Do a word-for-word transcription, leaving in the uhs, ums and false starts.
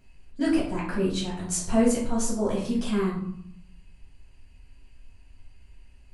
Look at that creature and suppose it possible if you can.